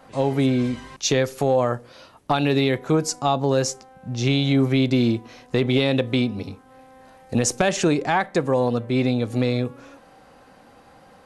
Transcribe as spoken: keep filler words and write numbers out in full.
O V J four, under the Irkutsk Oblast G U V D, they began to beat me. An especially active role in the beating of me